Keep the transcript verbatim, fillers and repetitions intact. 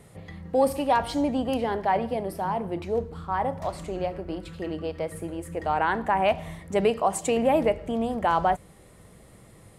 post के caption में दी गई जानकारी के अनुसार वीडियो भारत ऑस्ट्रेलिया के बीच खेली गई टेस्ट सीरीज के दौरान का है, जब एक ऑस्ट्रेलियाई व्यक्ति ने गाबा